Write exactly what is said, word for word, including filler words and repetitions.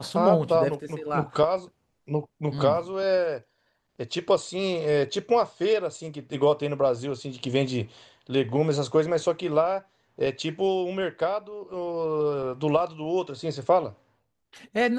um Ah, monte, tá. deve No, ter, sei no, no lá. caso, no, no Hum. caso é, é tipo assim, é tipo uma feira assim que igual tem no Brasil assim de que vende legumes essas coisas, mas só que lá é tipo um mercado uh, do lado do outro, assim, você fala?